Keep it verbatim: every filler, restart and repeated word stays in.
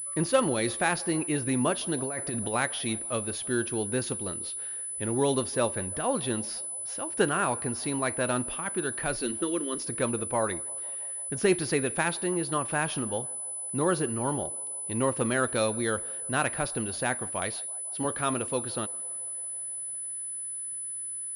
In some ways, fasting is the much neglected black sheep of the spiritual disciplines. In a world of self-indulgence, self-denial can seem like that unpopular cousin no one wants to come to the party. It's safe to say that fasting is not fashionable, nor is it normal. In North America, we are not accustomed to sacrifice. It's more common to focus on